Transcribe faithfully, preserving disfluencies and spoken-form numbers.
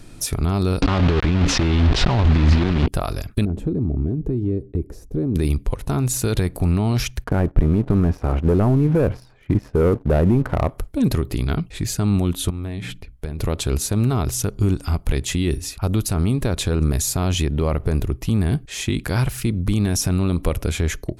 a dorinței sau a viziunii tale. În acele momente e extrem de important să recunoști că ai primit un mesaj de la univers și să dai din cap pentru tine și să mulțumești pentru acel semnal, să îl apreciezi. Adu-ți aminte, acel mesaj e doar pentru tine și că ar fi bine să nu îl împărtășești cu